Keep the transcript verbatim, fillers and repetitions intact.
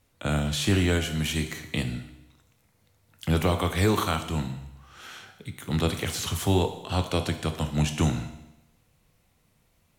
uh, serieuze muziek in. En dat wou ik ook heel graag doen. Ik, omdat ik echt het gevoel had dat ik dat nog moest doen.